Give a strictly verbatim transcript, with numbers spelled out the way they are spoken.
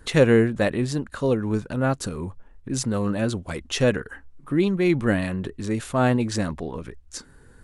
Cheddar that isn't colored with annatto is known as white cheddar. Green Bay brand is a fine example of it.